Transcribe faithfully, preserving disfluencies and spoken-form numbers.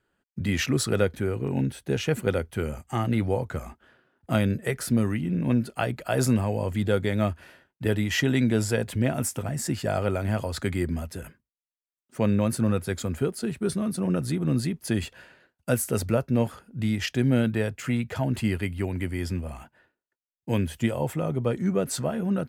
Die Schlussredakteure und der Chefredakteur Arnie Walker, ein Ex-Marine und Ike Eisenhower-Wiedergänger, der die Schilling Gazette mehr als dreißig Jahre lang herausgegeben hatte. Von neunzehnhundertsechsundvierzig bis neunzehnhundertsiebenundsiebzig, als das Blatt noch die Stimme der Tree-County-Region gewesen war und die Auflage bei über zweihunderttausend